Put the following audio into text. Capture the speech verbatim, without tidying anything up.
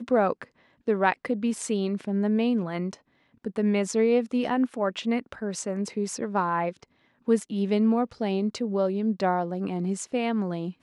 broke, the wreck could be seen from the mainland, but the misery of the unfortunate persons who survived was even more plain to William Darling and his family.